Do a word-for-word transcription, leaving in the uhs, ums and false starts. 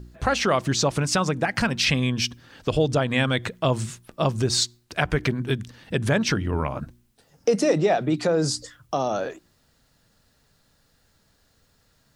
pressure off yourself. And it sounds like that kind of changed the whole dynamic of of this epic and adventure you were on. It did, yeah, because uh,